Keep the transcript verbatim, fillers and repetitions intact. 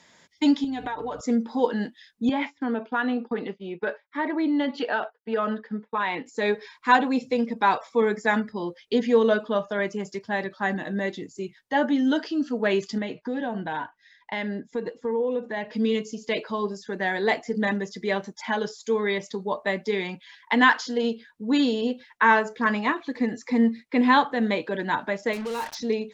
thinking about what's important, yes, from a planning point of view, but how do we nudge it up beyond compliance? So how do we think about, for example, if your local authority has declared a climate emergency, they'll be looking for ways to make good on that. Um, for, the, for all of their community stakeholders, for their elected members to be able to tell a story as to what they're doing. And actually, we as planning applicants can, can help them make good on that by saying, well, actually,